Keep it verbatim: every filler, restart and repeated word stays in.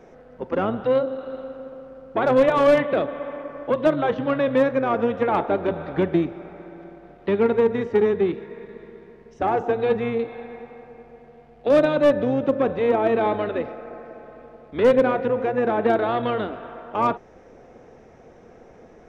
उपरंत पर होया उल्ट, उधर लक्ष्मण ने मेघनाथ नूं चढ़ाता गड्डी टिकट दे दी सिरे दी। साध संगत जी उन्हां दे दूत भज्जे आए रावण दे, मेघनाथ नूं कहंदे राजा रावण आ